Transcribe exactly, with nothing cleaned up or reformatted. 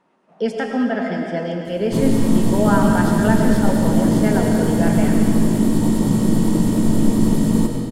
Esta convergencia de intereses llevó a ambas clases a oponerse a la autoridad real.